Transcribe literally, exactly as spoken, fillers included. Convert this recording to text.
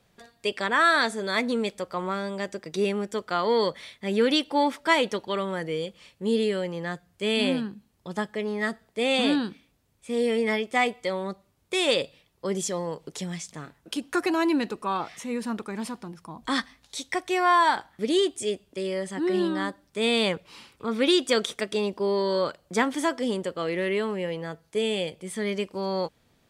てからそのアニメとか漫画とかゲームとかをよりこう深いところまで見るようになって、うん、オタクになって、うん、声優になりたいって思ってオーディションを受けました。きっかけのアニメとか声優さんとかいらっしゃったんですか？あ、きっかけはブリーチっていう作品があって、うんまあ、ブリーチをきっかけにこうジャンプ作品とかをいろいろ読むようになって、でそれでこ